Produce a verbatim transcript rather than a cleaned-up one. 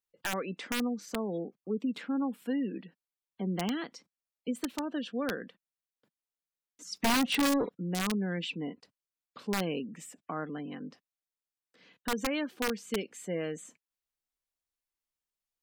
our eternal soul with eternal food, and that is the Father's Word. Spiritual malnourishment plagues our land. Hosea four six says,